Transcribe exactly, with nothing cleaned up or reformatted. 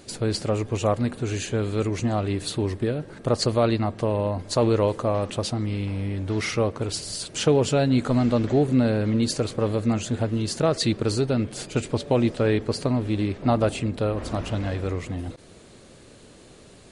swojej straży pożarnej, którzy się wyróżniali w służbie. Pracowali na to cały rok, a czasami dłuższy okres. Przełożeni, komendant główny, minister spraw wewnętrznych administracji i prezydent Rzeczpospolitej postanowili nadać im te odznaczenia i wyróżnienia.